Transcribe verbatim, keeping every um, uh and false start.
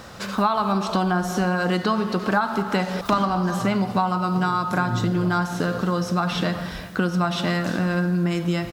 Hvala vam što nas redovito pratite, hvala vam na svemu, hvala vam na praćenju nas kroz vaše, kroz vaše medije.